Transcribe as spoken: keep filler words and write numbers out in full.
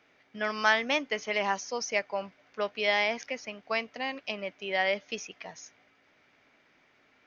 Normalmente se les asocia con propiedades que se encuentran en entidades físicas.